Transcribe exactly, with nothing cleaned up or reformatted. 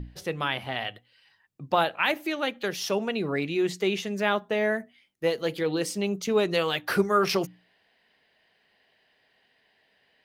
in my head, but I feel like there's so many radio stations out there that like you're listening to it and they're like commercial